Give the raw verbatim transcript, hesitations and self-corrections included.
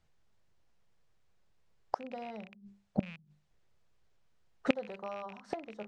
근데 어. 근데 내가 학생 비자로